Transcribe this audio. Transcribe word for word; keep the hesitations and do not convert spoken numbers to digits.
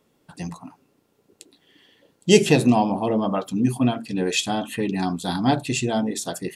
تقدیم کنم. یکی از نامه ها رو من براتون میخونم که نوشتن، خیلی هم زحمت کشیدن، یه صفحه